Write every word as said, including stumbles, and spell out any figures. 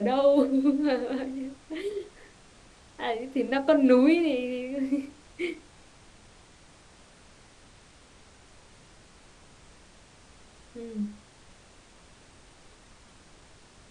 đâu. À, thì nó có núi thì ừ.